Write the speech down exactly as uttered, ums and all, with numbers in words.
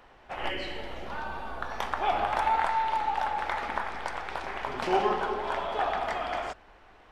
It's over.